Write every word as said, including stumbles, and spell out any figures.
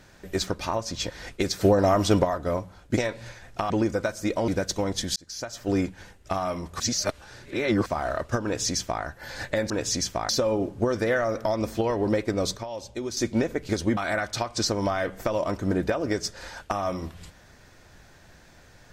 is for policy change. It's for an arms embargo. We can't uh, believe that that's the only that's going to successfully um, cease yeah, your fire, a permanent ceasefire, and permanent ceasefire. So we're there on, on the floor. We're making those calls. It was significant because we, uh, and I've talked to some of my fellow uncommitted delegates. Um,